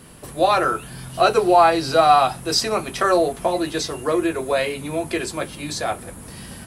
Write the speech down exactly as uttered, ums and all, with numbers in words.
water. Otherwise, uh, the sealant material will probably just erode it away and you won't get as much use out of it.